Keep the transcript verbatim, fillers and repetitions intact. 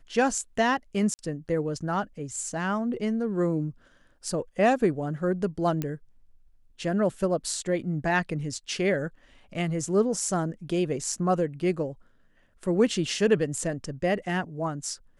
Just that instant there was not a sound in the room, so everyone heard the blunder. General Phillips straightened back in his chair, and his little son gave a smothered giggle, for which he should have been sent to bed at once.